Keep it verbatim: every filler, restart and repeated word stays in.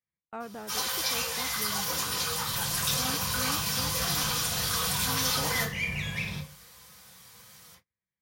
Arda arda iki postlar yönünde.